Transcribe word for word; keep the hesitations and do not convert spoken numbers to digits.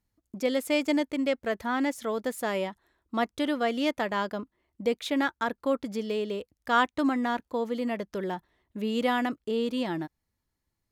ജലസേചനത്തിന്റെ പ്രധാന സ്രോതസ്സായ മറ്റൊരു വലിയ തടാകം ദക്ഷിണ അർക്കോട്ട് ജില്ലയിലെ കാട്ടുമണ്ണാർ കോവിലിനടുത്തുള്ള വീരാണം ഏരി ആണ്.